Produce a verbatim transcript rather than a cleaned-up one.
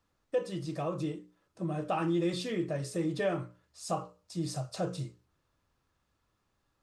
一至至九節，同埋但以理書第四章十至十七節。